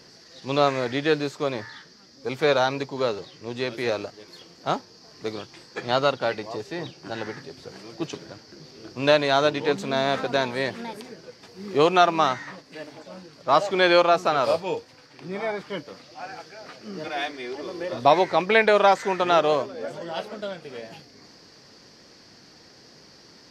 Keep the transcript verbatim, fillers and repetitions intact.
ముందు ఆమె డీటెయిల్ తీసుకొని వెల్ఫేర్ ఆమె దిక్కు కాదు నువ్వు చేపియాలా దగ్గర నీ ఆధార్ కార్డు ఇచ్చేసి దానిలో పెట్టి చెప్తాను కూర్చోపెట్టాను ఉందా నీ ఆధార్ డీటెయిల్స్ ఉన్నాయా పెద్ద అనివి ఎవరున్నారమ్మా రాసుకునేది ఎవరు రాస్తున్నారు బాబు కంప్లైంట్ ఎవరు రాసుకుంటున్నారు